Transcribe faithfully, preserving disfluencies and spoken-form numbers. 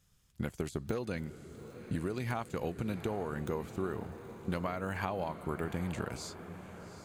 And if there's a building, you really have to open a door and go through, no matter how awkward or dangerous.